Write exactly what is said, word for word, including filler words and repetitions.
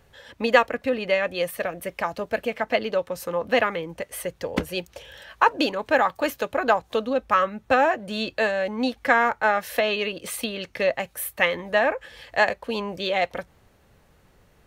Mi dà proprio l'idea di essere azzeccato, perché i capelli dopo sono veramente setosi. Abbino però a questo prodotto due pump di eh, Nika uh, Fairy Silk Extender, eh, quindi è praticamente